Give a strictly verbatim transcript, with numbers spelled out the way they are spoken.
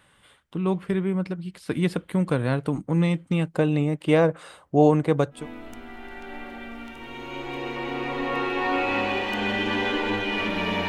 तो लोग फिर भी मतलब कि ये सब क्यों कर रहे हैं यार? तो उन्हें इतनी अक्ल नहीं है कि यार वो उनके बच्चों